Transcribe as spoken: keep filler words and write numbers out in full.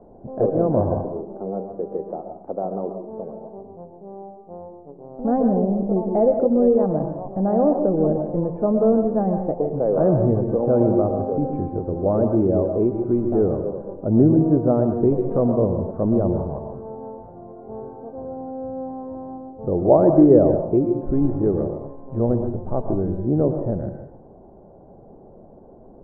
秋山科学生結果多田直樹と思います。My name is Eriko Murayama, and I also work in the trombone design section. I am here to tell you about the features of the Y B L eight thirty, a newly designed bass trombone from Yamaha. The Y B L eight thirty joins the popular Zeno tenor.